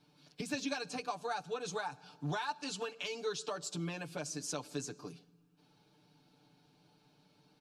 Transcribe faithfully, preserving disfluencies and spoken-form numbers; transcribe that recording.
He says you got to take off wrath. What is wrath? Wrath is when anger starts to manifest itself physically.